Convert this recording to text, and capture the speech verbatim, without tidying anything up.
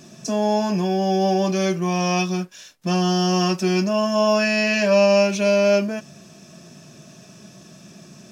Son nom de gloire, maintenant et à jamais.